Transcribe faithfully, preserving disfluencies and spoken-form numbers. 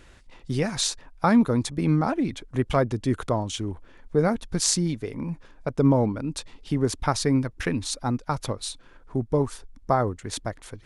"Yes, I'm going to be married," replied the Duc d'Anjou, without perceiving at the moment he was passing the Prince and Athos, who both bowed respectfully.